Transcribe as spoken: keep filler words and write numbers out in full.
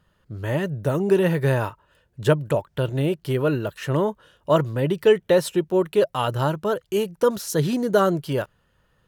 मैं दंग रह गया जब डॉक्टर ने केवल लक्षणों और मेडिकल टेस्ट रिपोर्ट के आधार पर एकदम सही निदान किया!